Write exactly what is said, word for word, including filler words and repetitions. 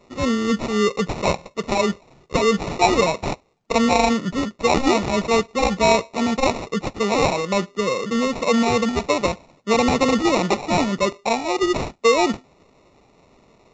see to expect, because they would say it, and then deep down I was like, yeah, but, I mean, that's, it's the law, like, the, the youth are more than half over. What am I gonna do? I'm just saying, like, all these